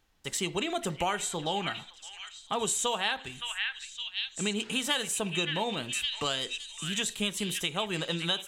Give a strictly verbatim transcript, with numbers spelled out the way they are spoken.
Like, see, William went to Barcelona. I was so happy. I mean, he, he's had some good moments, but he just can't seem to stay healthy, and that's